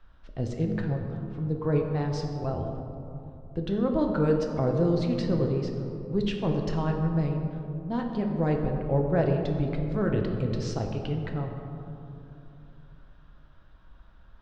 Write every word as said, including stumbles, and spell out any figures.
as income from the great mass of wealth. The durable goods are those utilities which for the time remain not yet ripened or ready to be converted into psychic income.